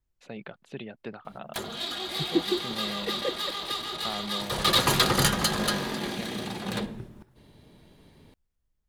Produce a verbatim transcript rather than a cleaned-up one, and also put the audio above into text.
際がっつりやってたから、少しね、あの、